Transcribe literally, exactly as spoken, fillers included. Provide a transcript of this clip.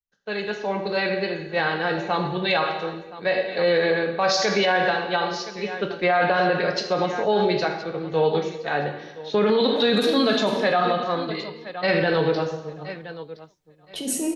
Sarıyı da sorgulayabiliriz yani. Hani sen bunu yaptın ve e, başka bir yerden, yanlış twisted bir yerden de bir açıklaması olmayacak durumda olur. Yani sorumluluk duygusunu da çok ferahlatan bir evren olur aslında. Evren olur aslında. Kesinlikle.